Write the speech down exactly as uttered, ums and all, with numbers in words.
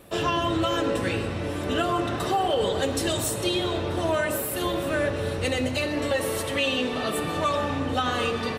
Haul laundry, load coal until steel pours silver in an endless stream of chrome-lined